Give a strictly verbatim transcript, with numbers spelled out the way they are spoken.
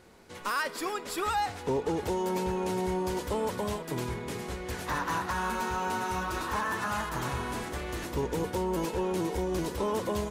Achunchwe. Oh oh oh oh oh oh. Ah ah ah ah ah ah. Oh oh oh oh oh oh oh.